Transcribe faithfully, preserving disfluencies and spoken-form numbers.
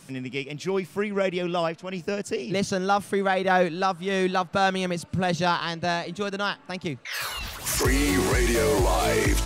in the gig. Enjoy Free Radio Live twenty thirteen. Listen, love Free Radio, love you, love Birmingham. It's a pleasure, and uh, enjoy the night. Thank you. Free Radio Live.